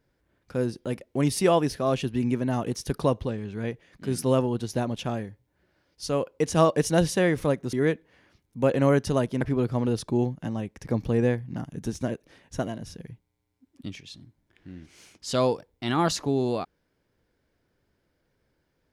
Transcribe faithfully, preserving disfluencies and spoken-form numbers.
Because, like, when you see all these scholarships being given out, it's to club players, right? Because mm-hmm. the level is just that much higher. So it's how it's necessary for, like, the spirit. But in order to, like, you know, people to come to the school and, like, to come play there, nah, it's just not, it's not that necessary. Interesting. Hmm. So in our school,